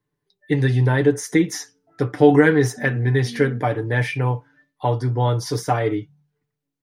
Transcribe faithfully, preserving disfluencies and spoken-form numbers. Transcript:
In the United States, the program is administered by the National Audubon Society.